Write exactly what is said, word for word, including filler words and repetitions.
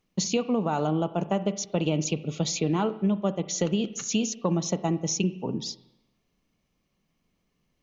Puntuació global en l'apartat d'experiència professional no pot excedir sis coma setanta-cinc punts.